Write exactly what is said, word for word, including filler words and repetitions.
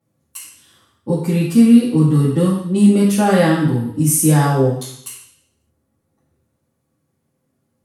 Okirikiri ododo n'ime triangle isi awọ.